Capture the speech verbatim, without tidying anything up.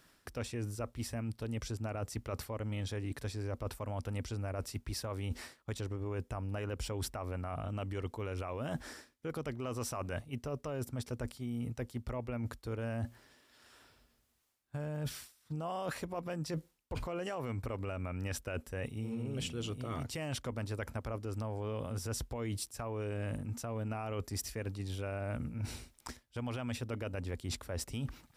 ktoś jest za PiS-em, to nie przyzna racji Platformie, jeżeli ktoś jest za Platformą, to nie przyzna racji PiS-owi, chociażby były tam najlepsze ustawy na, na biurku leżały, tylko tak dla zasady. I to, to jest, myślę, taki, taki problem, który no chyba będzie pokoleniowym problemem niestety. I myślę, że tak. I ciężko będzie tak naprawdę znowu zespoić cały, cały naród i stwierdzić, że, że możemy się dogadać w jakiejś kwestii.